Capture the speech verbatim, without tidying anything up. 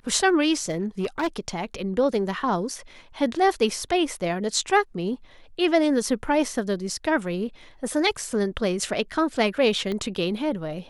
For some reason, the architect in building the house had left a space there that struck me, even in the surprise of the discovery, as an excellent place for a conflagration to gain headway.